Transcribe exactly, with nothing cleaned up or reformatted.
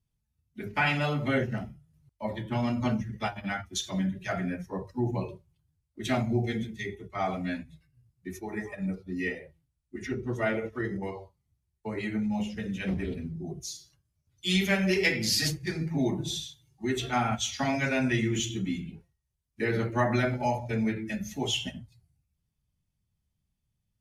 The final version of the Town and Country Planning Act is coming to Cabinet for approval, which I'm hoping to take to Parliament before the end of the year, which would provide a framework for even more stringent building codes. Even the existing codes, which are stronger than they used to be, there's a problem often with enforcement.